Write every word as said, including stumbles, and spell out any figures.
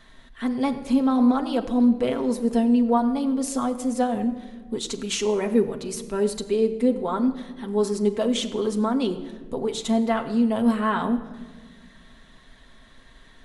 and lent him our money upon bills with only one name besides his own, which to be sure everybody supposed to be a good one, and was as negotiable as money, but which turned out you know how.